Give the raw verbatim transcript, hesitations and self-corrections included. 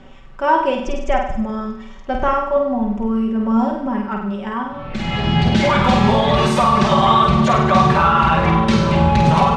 có cái chiếc chập mà là tao con mồn bùi là mới màn ọt nhị áo.